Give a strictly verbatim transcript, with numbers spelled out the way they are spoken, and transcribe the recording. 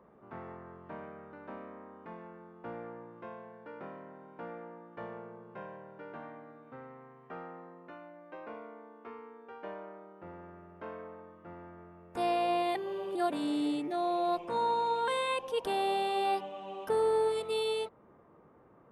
天よりの声聞け